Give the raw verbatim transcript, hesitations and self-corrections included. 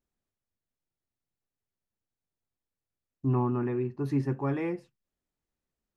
No, no le he visto. Sí sé cuál es.